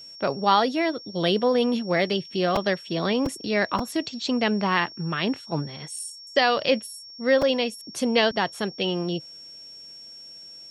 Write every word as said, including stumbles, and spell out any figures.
But while you're labeling where they feel their feelings, you're also teaching them that mindfulness. So it's really nice to know that's something you